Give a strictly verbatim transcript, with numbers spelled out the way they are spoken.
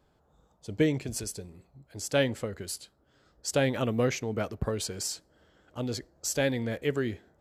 So being consistent and staying focused, staying unemotional about the process, understanding that every